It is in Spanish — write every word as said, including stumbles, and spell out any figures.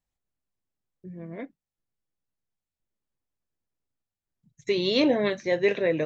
Ujú. Sí, las manecillas del reloj.